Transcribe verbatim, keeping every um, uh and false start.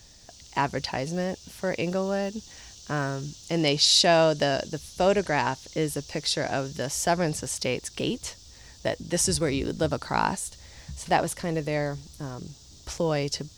advertisement for Inglewood. Um, and they show the, the photograph is a picture of the Severance Estates gate, that this is where you would live across. So that was kind of their um, ploy to